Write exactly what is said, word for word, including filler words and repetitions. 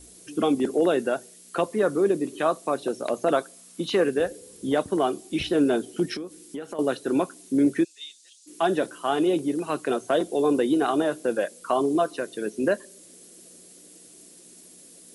oluşturan bir olayda kapıya böyle bir kağıt parçası asarak içeride yapılan, işlenilen suçu yasallaştırmak mümkün değildir. Ancak haneye girme hakkına sahip olan da yine anayasa ve kanunlar çerçevesinde